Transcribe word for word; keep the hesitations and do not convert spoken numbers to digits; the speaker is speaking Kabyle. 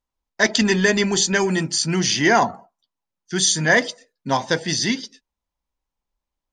Akken llan imusnawen n tesnujya, tusnakt neɣ tafizikt?